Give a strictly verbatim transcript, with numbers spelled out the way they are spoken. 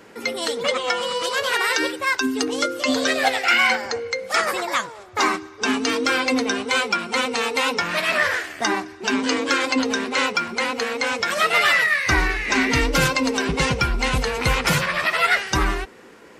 Singing. Sing along.